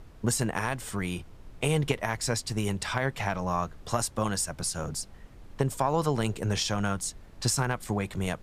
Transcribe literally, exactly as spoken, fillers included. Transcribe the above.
Listen ad-free, and get access to the entire catalog plus bonus episodes. Then follow the link in the show notes to sign up for Wake Me Up